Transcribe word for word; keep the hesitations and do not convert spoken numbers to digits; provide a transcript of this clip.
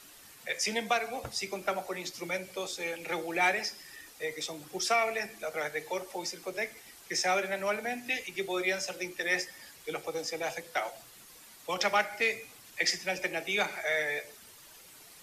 Eh, sin embargo, sí contamos con instrumentos eh, regulares eh, que son concursables a través de Corfo y Cercotec, que se abren anualmente y que podrían ser de interés de los potenciales afectados. Por otra parte, existen alternativas eh,